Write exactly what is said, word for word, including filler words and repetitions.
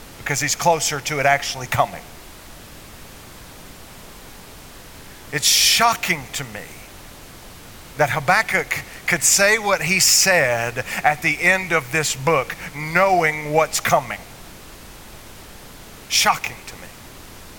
because he's closer to it actually coming. It's shocking to me that Habakkuk could say what he said at the end of this book, knowing what's coming. Shocking to me.